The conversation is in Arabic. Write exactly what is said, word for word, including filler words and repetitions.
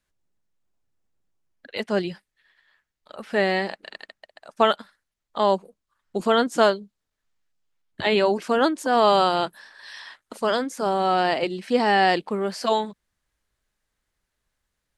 ايطاليا. في فر... اه وفرنسا. ايوه وفرنسا. فرنسا اللي فيها الكرواسون.